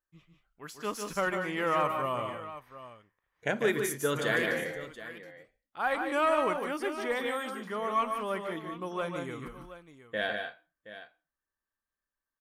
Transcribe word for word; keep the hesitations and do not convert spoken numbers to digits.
We're still, We're still starting, starting the year, year off wrong. wrong. Can't believe Can't it's still, still January. January. Still January. I, I know. It feels, it feels like January's been going on for like a millennium. millennium. Yeah, yeah.